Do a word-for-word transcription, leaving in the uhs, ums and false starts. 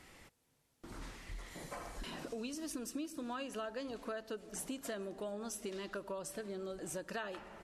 U izvesnom smislu moje izlaganje koje je to sticajem okolnosti nekako ostavljeno za kraj